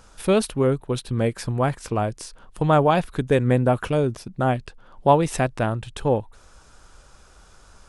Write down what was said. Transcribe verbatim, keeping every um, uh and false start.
First work was to make some wax lights, for my wife could then mend our clothes at night, while we sat down to talk.